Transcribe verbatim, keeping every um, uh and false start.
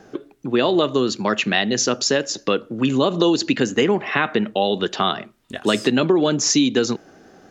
We all love those March Madness upsets, but we love those because they don't happen all the time. Yes. Like the number one seed doesn't